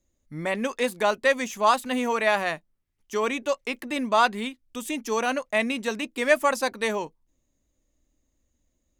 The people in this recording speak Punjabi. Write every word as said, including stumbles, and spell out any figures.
ਮੈਨੂੰ ਇਸ ਗੱਲ 'ਤੇ ਵਿਸ਼ਵਾਸ ਨਹੀਂ ਹੋ ਰਿਹਾ ਹੈ! ਚੋਰੀ ਤੋਂ ਇੱਕ ਦਿਨ ਬਾਅਦ ਹੀ ਤੁਸੀਂ ਚੋਰਾਂ ਨੂੰ ਇੰਨੀ ਜਲਦੀ ਕਿਵੇਂ ਫੜ ਸਕਦੇ ਹੋ?